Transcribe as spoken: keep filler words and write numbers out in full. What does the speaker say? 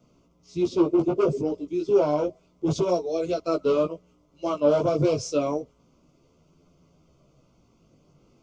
Se o seu novo confronto visual, o senhor agora já está dando uma nova versão